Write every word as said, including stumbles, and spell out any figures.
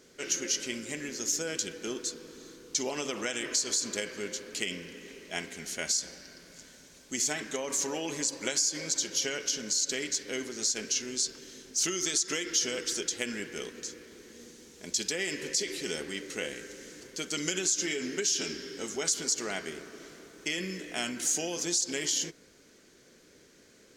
which King Henry the Third had built to honour the relics of St Edward, King and Confessor. We thank God for all his blessings to church and state over the centuries through this great church that Henry built. And today in particular we pray that the ministry and mission of Westminster Abbey in and for this nation